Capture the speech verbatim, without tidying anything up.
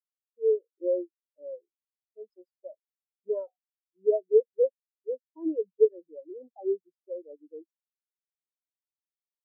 here is a pencil sketch. Now, yeah, there's, there's, there's plenty of glitter here. And even if I use the straight edge, there's